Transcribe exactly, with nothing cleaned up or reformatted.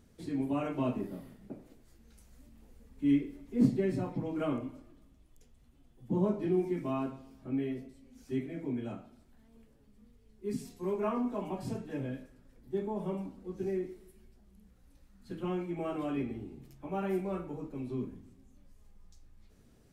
से मुबारकबाद देता हूं कि इस जैसा प्रोग्राम बहुत दिनों के बाद हमें देखने को मिला। इस प्रोग्राम का मकसद जो है, देखो हम उतने स्ट्रांग ईमान वाले नहीं हैं, हमारा ईमान बहुत कमजोर है।